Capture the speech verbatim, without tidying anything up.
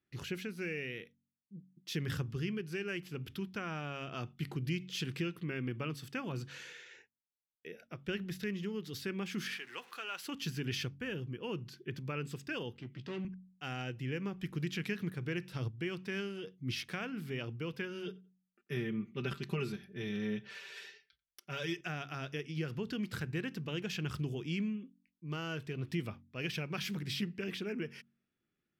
אני חושב שזה, כשמחברים את זה להתלבטות הפיקודית של קירק מבלנס אוף טרור, אז הפרק בסטרנג' ניו וורלדס עושה משהו שלא קל לעשות, שזה לשפר מאוד את בלנס אוף טרור, כי פתאום הדילמה הפיקודית של קירק מקבלת הרבה יותר משקל, והרבה יותר, לא יודע איך לקרוא לזה, היא הרבה יותר מתחדדת ברגע שאנחנו רואים מה האלטרנטיבה, ברגע שממש מקדישים פרק שלהם